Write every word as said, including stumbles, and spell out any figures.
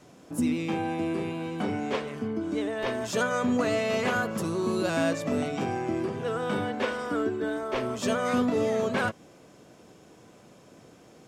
J'aimerais entourage, non, non, non. J'aimerais